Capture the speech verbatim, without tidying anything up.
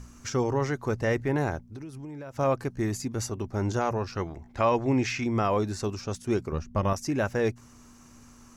شەو ڕۆژێک کۆتایی پێنات دروستبوونی لافاوەکە پێویستی بە سەد و پەنجا ڕۆژە بوو تاوابوونیشی ماوەی دووسەد و شەست و یەک ڕۆژ بەڕاستی لافاوێک